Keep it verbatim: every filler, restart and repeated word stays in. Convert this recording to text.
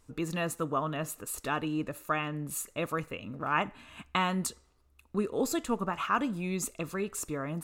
business, the wellness, the study, the friends, everything, right? And we also talk about how to use every experience